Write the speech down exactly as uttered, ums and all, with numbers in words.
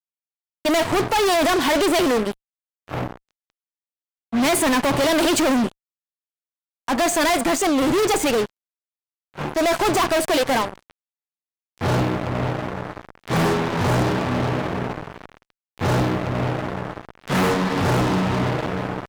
कि मैं खुद पर ये इल्जाम हरगिज़ नहीं लूंगी। मैं सना को अकेला नहीं छोड़ूंगी। अगर सना इस घर से मेरी वजह से गई तो मैं खुद जाकर उसको लेकर आऊंगी।